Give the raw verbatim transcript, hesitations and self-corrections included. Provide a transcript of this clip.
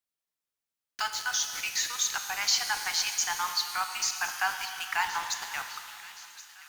Tots dos sufixos apareixen afegits a noms propis per tal d'indicar noms de lloc.